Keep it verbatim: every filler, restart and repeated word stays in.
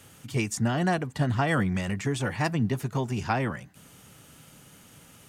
Indicates nine out of ten hiring managers are having difficulty hiring.